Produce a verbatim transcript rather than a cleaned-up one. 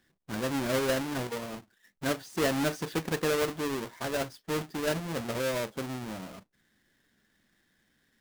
عجبني أوي يعني. هو نفس يعني نفس الفكرة كده برضو، حاجة سبورتي يعني، ولا هو فيلم